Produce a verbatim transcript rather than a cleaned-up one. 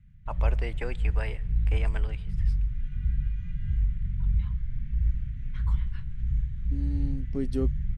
Aparte de Yoji, vaya, que ya me lo dijiste. Mm, pues yo